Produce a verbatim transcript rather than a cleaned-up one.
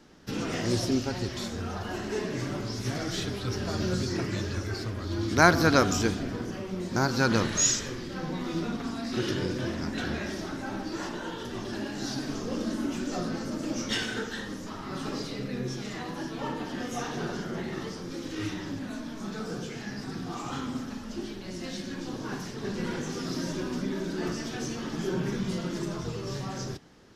Sympatyczny. Ja już się przestałem kobietami interesować. Bardzo dobrze. Bardzo dobrze.